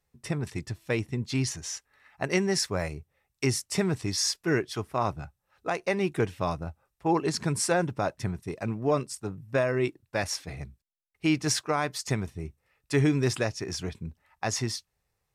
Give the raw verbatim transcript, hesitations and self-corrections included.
Timothy to faith in Jesus, and in this way is Timothy's spiritual father. Like any good father, Paul is concerned about Timothy and wants the very best for him. He describes Timothy, to whom this letter is written, as his